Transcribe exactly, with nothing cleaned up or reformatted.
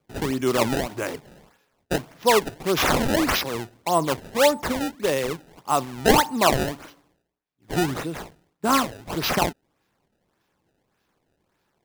so you do it on one day. And so precisely on the fourteenth day of that month, Jesus died.